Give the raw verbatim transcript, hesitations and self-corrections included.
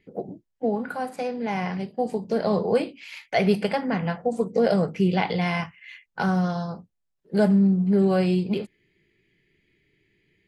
cũng muốn coi xem là cái khu vực tôi ở ấy, tại vì cái căn bản là khu vực tôi ở thì lại là ờ, gần người địa